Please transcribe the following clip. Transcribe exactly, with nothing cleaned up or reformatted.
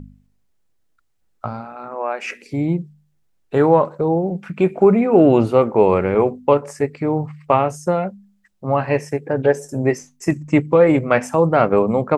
Ah, eu acho que eu, eu fiquei curioso agora. Eu, pode ser que eu faça uma receita desse, desse tipo aí, mais saudável. Eu nunca